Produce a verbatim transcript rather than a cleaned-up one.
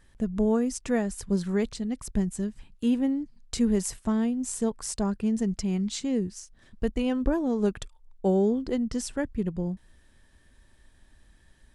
The boy's dress was rich and expensive, even to his fine silk stockings and tan shoes, but the umbrella looked old and disreputable.